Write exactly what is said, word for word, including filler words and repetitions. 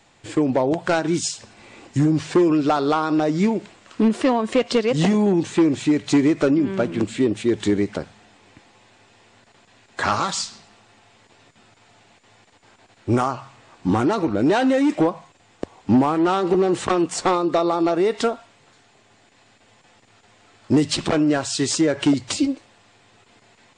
feom-bahoaka ary izy io ny feon'ny lalàna io ny feo amin'ny fieritreretana io ny feon'ny fieritreretana io mibaiko ny feon'ny fieritreretana ka asa na manangona ny any ahiko a manangona ny fanitsahan-dalàna rehetra ny ekipan'ny A C C ankehitriny